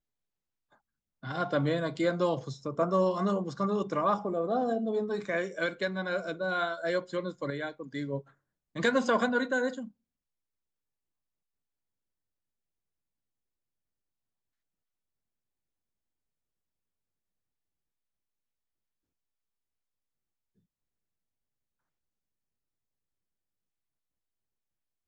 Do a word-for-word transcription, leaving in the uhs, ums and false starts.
Ah, también aquí ando, pues tratando, ando buscando trabajo, la verdad, ando viendo y que hay- a ver qué andan, anda, hay opciones por allá contigo. ¿En qué andas trabajando ahorita, de hecho?